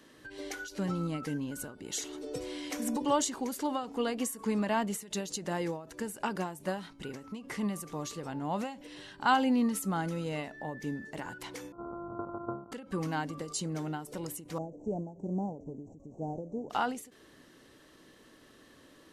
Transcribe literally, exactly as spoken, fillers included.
što ni njega nije zaobišlo. Zbog loših uslova, kolege sa kojima radi sve češće daju otkaz, a gazda, privatnik, ne zapošljava nove, ali ni ne smanjuje obim rada. Trpe u nadi da će im novonastala situacija makar malo povisiti zaradu, ali sa